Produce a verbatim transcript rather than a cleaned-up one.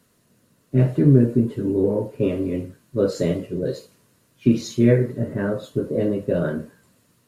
After moving to Laurel Canyon, Los Angeles, she shared a house with Anna Gunn.